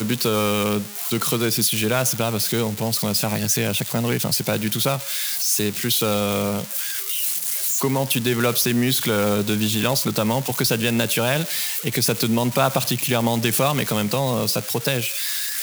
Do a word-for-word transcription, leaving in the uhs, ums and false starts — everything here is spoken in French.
Le but euh, de creuser ces sujets-là, c'est pas parce qu'on pense qu'on va se faire agresser à chaque coin de rue. Enfin, c'est pas du tout ça. C'est plus euh, comment tu développes ces muscles de vigilance, notamment, pour que ça devienne naturel et que ça te demande pas particulièrement d'efforts, mais qu'en même temps, ça te protège.